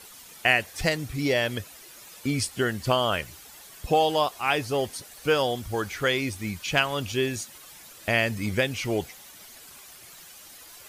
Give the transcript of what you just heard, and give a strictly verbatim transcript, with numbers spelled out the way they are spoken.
at ten p.m. Eastern Time. Paula Isolt's film portrays the challenges and eventual